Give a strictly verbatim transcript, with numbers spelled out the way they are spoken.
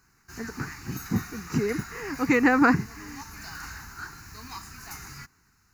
Gym? Okay, never mind.